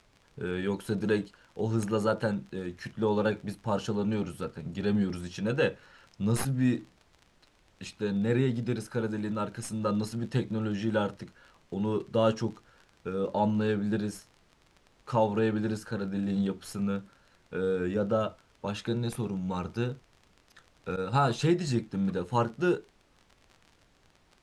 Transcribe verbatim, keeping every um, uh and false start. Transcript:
Ee, yoksa direkt o hızla zaten e, kütle olarak biz parçalanıyoruz zaten. Giremiyoruz içine de. Nasıl bir işte nereye gideriz kara deliğin arkasından, nasıl bir teknolojiyle artık onu daha çok e, anlayabiliriz, kavrayabiliriz kara deliğin yapısını. Ee, ya da başka ne sorun vardı? Ee, ha şey diyecektim, bir de farklı